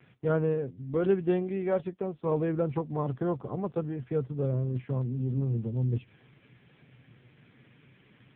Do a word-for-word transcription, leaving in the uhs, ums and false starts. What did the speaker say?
Yani böyle bir dengeyi gerçekten sağlayabilen çok marka yok ama tabii fiyatı da yani şu an yirmi milyon on beş